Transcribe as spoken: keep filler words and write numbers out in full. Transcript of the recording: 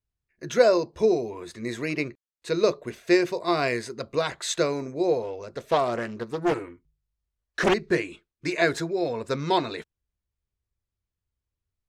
Drell paused in his reading to look with fearful eyes at the black stone wall at the far end of the room. Could it be the outer wall of the monolith?